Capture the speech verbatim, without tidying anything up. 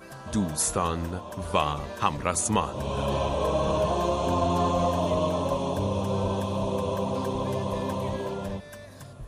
دوستان و همرسمان،